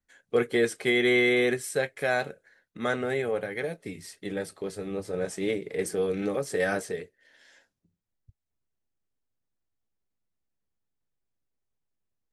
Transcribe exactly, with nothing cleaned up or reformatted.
Porque es querer sacar mano de obra gratis y las cosas no son así, eso no se hace.